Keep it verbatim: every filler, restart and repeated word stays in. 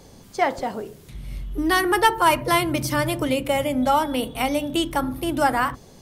चर्चा हुई। नर्मदा पाइपलाइन बिछाने को लेकर इंदौर में एल एंड टी कंपनी द्वारा